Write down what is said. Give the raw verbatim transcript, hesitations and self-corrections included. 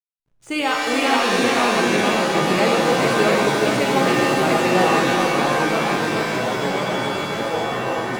sea